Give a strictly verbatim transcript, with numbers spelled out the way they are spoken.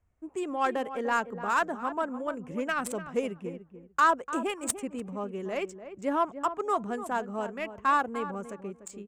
शांति order एलाक बाद हमर मोन घृणा सँ भरि गेल। आब एहन स्थिति भऽ गेल अछि जे हम अपनो भनसाघर में ठाढ़ नहि भऽ सकैत छी।